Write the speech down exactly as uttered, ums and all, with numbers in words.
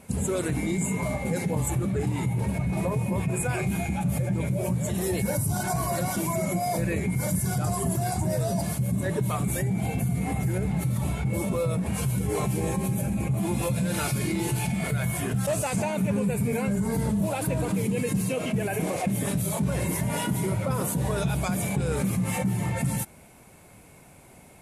So release est conçu pays. Donc, mon message est de continuer à récupérer la cette pensée que nous pouvons un avenir à la Dieu. Donc, attends que vos espérances pour la cinquante-et-unième édition qui vient l'année prochaine. Je pense qu'à partir de